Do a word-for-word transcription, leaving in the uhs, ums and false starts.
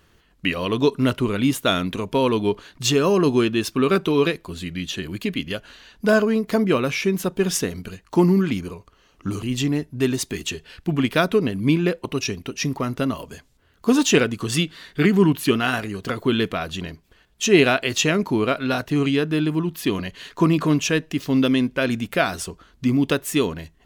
Biologo, naturalista, antropologo, geologo ed esploratore, così dice Wikipedia, Darwin cambiò la scienza per sempre con un libro, L'origine delle specie, pubblicato nel milleottocentocinquantanove. Cosa c'era di così rivoluzionario tra quelle pagine? C'era e c'è ancora la teoria dell'evoluzione, con i concetti fondamentali di caso, di mutazione